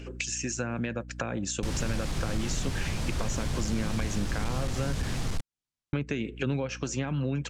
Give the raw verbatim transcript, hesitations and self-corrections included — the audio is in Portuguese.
precisar me adaptar a isso, eu vou precisar me adaptar a isso e passar a cozinhar mais em casa. Comentei, eu não gosto de cozinhar muito